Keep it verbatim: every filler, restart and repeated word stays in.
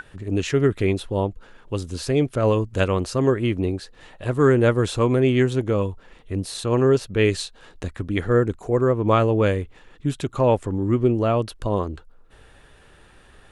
in the sugarcane swamp was the same fellow that on summer evenings, ever and ever so many years ago, in sonorous bass that could be heard a quarter of a mile away, used to call from Reuben Loud's pond.